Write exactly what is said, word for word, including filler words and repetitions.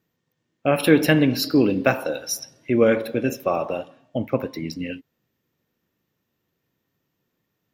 After attending school in Bathurst, he worked with his father on properties near